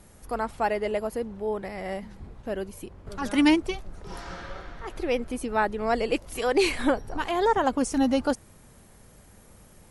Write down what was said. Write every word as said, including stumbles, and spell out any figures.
riescono a fare delle cose buone, spero di sì. Altrimenti? Altrimenti si va di nuovo alle elezioni. Ma e allora la questione dei costi